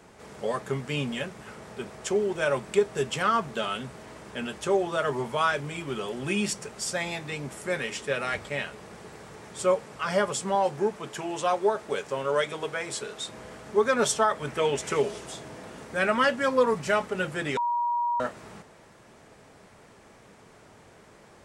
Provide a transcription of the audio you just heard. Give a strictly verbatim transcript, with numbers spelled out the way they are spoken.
or convenient, the tool that'll get the job done, and the tool that'll provide me with the least sanding finish that I can. So I have a small group of tools I work with on a regular basis. We're going to start with those tools. Now there might be a little jump in the video.